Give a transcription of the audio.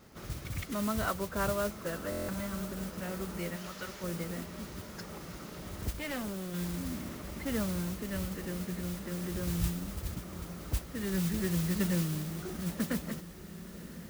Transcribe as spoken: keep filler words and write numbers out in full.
मम्मा का अबो कार आवाज कर रहे हैं, हमें हम दूसरा रुक दे रहे हैं, मोटर खोल दे रहे हैं। फिर फिर फिर फिर फिर फिर फिर